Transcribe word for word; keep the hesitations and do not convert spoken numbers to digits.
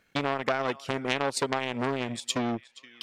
you know, on a guy like him and also Mayan Williams to